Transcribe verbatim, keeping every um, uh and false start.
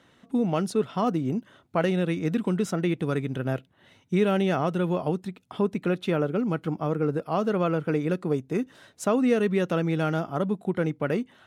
மன்சூர் ஹாதியின் படையினரை எதிர்கொண்டு சண்டையிட்டு வருகின்றனர். ஈரானிய ஆதரவு ஹவுத்தி ஹவுத்தி கிளர்ச்சியாளர்கள் மற்றும் அவர்களது ஆதரவாளர்களை இலக்கு வைத்து சவுதி அரேபியா தலைமையிலான அரபு கூட்டணி படை